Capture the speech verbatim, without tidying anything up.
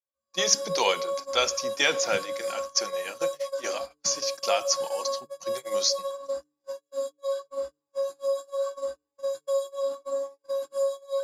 Dies bedeutet, dass die derzeitigen Aktionäre ihre Absicht klar zum Ausdruck bringen müssen.